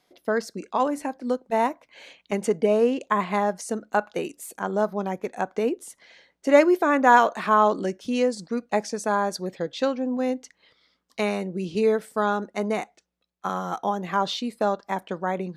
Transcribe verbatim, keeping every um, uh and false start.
First, we always have to look back, and today I have some updates. I love when I get updates. Today we find out how Lakia's group exercise with her children went, and we hear from Annette uh, on how she felt after writing